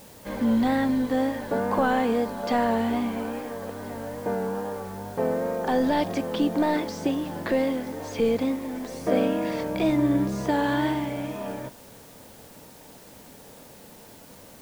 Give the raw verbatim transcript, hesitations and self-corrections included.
And the quiet time, I like to keep my secrets hidden safe inside.